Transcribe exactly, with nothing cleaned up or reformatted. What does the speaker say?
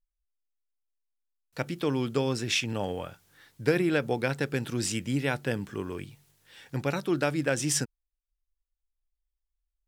Capitolul douăzeci și nouă. Dările bogate pentru zidirea templului. Împăratul David a zis